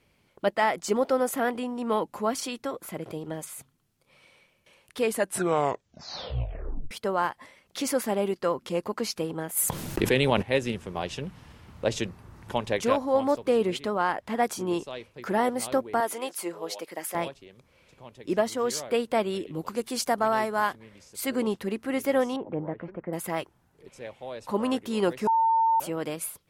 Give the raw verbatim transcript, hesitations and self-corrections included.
また地元の山林にも詳しいとされています。警察は人は起訴されると警告しています。情報を持っている人は直ちにクライムストッパーズに通報してください。居場所を知っていたり目撃した場合はすぐにトリプルゼロに連絡してください。コミュニティの協力が必要です。